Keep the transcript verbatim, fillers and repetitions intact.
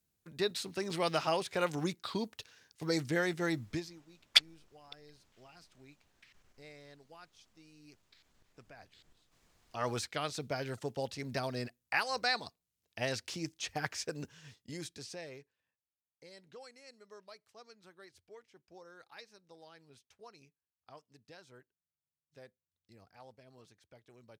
did some things around the house, kind of recouped from a very, very busy week news-wise last week, and watched the the Badgers, our Wisconsin Badger football team down in Alabama, as Keith Jackson used to say. And going in, remember Mike Clemens, a great sports reporter, I said the line was twenty out in the desert, that, you know, Alabama was expected to win by